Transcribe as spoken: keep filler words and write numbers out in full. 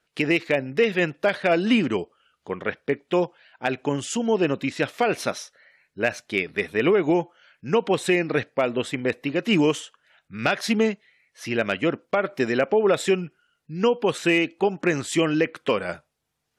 que deja en desventaja al libro con respecto al consumo de noticias falsas, las que, desde luego, no poseen respaldos investigativos, máxime si la mayor parte de la población no posee comprensión lectora.